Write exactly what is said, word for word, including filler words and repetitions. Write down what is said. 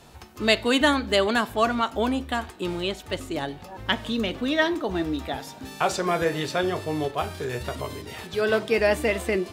Me cuidan de una forma única y muy especial. Aquí me cuidan como en mi casa. Hace más de diez años formo parte de esta familia. Yo lo quiero hacer sentir